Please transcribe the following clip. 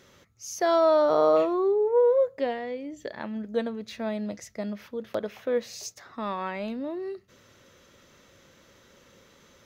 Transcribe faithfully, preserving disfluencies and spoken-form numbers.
So guys, I'm gonna be trying Mexican food for the first time.